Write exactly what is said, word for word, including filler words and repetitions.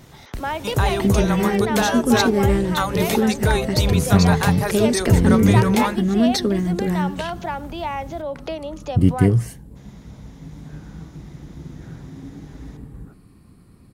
आयो मनको ताजा आउने बित्तिकै तिमीसँग आँखा जुड्यो र मेरो मन number from the answer obtained in step one. Details.